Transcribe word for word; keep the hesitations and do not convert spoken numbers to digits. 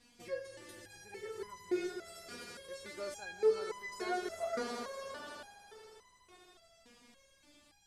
to get, to get rid of me is because I knew how to fix amplifiers.